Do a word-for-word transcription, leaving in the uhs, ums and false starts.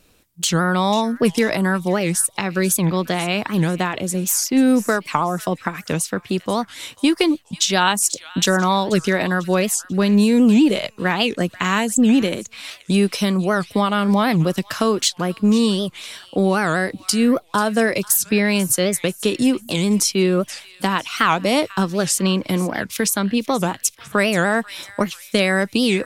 journal with your inner voice every single day. I know that is a super powerful practice for people. You can just journal with your inner voice when you need it, right? Like as needed. You can work one-on-one with a coach like me, or do other experiences that get you into that habit of listening inward. For some people, that's prayer or therapy